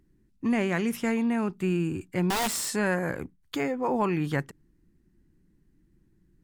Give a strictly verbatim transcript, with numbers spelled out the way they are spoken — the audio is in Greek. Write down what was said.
Ναι, η αλήθεια είναι ότι εμείς και όλοι οι γιατροί